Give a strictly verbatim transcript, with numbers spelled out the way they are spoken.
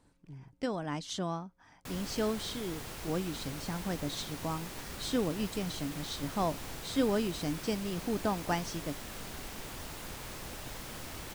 对我来说，灵修是我与神相会的时光，是我遇见神的时候，是我与神建立互动关系的